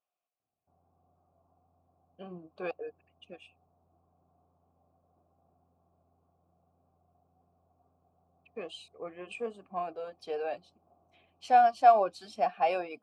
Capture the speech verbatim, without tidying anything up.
嗯，对对对，确实。确实，我觉得确实朋友都是阶段性。像像我之前还有一